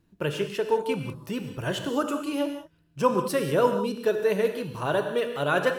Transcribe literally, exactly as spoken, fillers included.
प्रशिक्षकों की बुद्धि भ्रष्ट हो चुकी है, जो मुझसे यह उम्मीद करते हैं कि भारत में अराजक